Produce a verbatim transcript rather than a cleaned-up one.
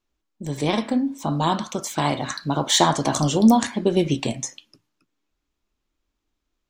We werken van maandag tot vrijdag, maar op zaterdag en zondag hebben we weekend.